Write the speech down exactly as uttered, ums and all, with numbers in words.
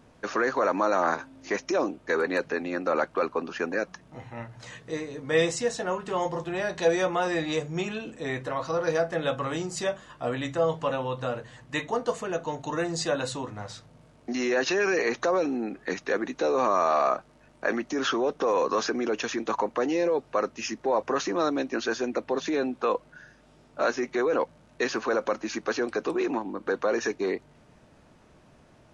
reflejo a la mala gestión que venía teniendo la actual conducción de ATE. Uh-huh. Eh, me decías en la última oportunidad que había más de diez mil eh, trabajadores de ATE en la provincia habilitados para votar. ¿De cuánto fue la concurrencia a las urnas? Y ayer estaban este, habilitados a, a emitir su voto doce mil ochocientos compañeros, participó aproximadamente un sesenta por ciento, así que bueno, esa fue la participación que tuvimos. Me parece que